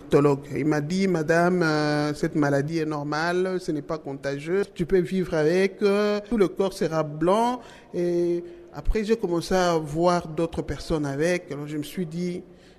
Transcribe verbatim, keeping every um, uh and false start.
Il m'a dit, madame, euh, cette maladie est normale, ce n'est pas contagieux, tu peux vivre avec, euh, tout le corps sera blanc. Et après, j'ai commencé à voir d'autres personnes avec. Alors je me suis dit,